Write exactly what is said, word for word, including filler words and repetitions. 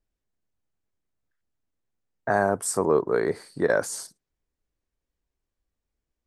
Absolutely. Yes.